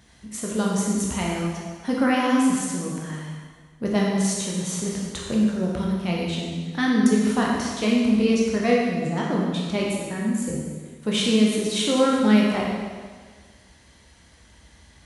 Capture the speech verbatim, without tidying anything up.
have long since paled. Her grey eyes are still there, with their mischievous little twinkle upon occasion, and, in fact, Jane can be as provoking as ever when she takes a fancy, for she is as sure of my affection